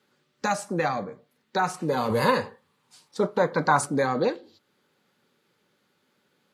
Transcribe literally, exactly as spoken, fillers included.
Task দেওয়া হবে, task দেওয়া হবে, হ্যাঁ ছোট্ট একটা টাস্ক দেওয়া হবে।